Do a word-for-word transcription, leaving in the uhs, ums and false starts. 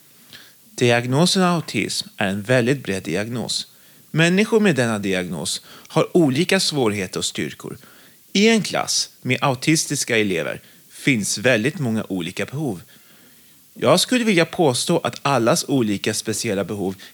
Diagnosen autism är en väldigt bred diagnos. Människor med denna diagnos har olika svårigheter och styrkor. I en klass med autistiska elever finns väldigt många olika behov. Jag skulle vilja påstå att allas olika speciella behov